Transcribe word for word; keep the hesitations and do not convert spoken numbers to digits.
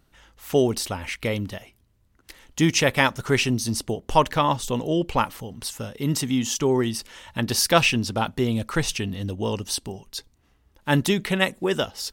forward slash game day. Do check out the Christians in Sport podcast on all platforms for interviews, stories, and discussions about being a Christian in the world of sport. And do connect with us